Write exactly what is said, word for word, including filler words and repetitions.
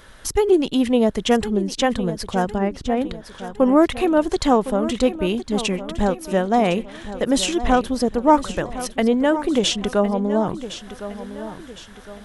Spending the evening at the Gentleman's Gentleman's Club, I explained. When word came over the telephone to Digby, Mister de Pelt's valet, that Mister de Pelt was at the Rockerbilts, and in no condition to go home alone.